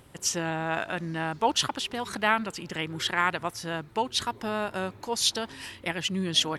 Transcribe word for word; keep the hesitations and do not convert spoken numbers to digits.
Het uh, een uh, boodschappenspel gedaan, dat iedereen moest raden wat uh, boodschappen uh, kosten. Er is nu een soort